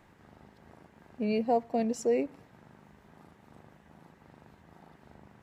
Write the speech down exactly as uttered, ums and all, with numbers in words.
You need help going to sleep?